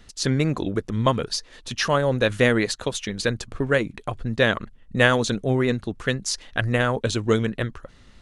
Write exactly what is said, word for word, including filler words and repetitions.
to mingle with the mummers, to try on their various costumes and to parade up and down, now as an Oriental prince and now as a Roman emperor.